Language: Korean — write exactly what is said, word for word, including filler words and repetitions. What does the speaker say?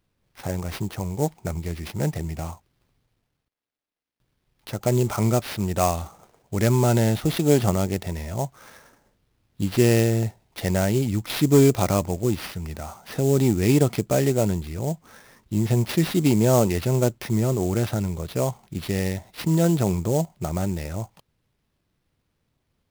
사연과 신청곡 남겨주시면 됩니다. 작가님 반갑습니다. 오랜만에 소식을 전하게 되네요. 이제 제 나이 육십을 바라보고 있습니다. 세월이 왜 이렇게 빨리 가는지요? 인생 칠십이면 예전 같으면 오래 사는 거죠. 이제 십 년 정도 남았네요.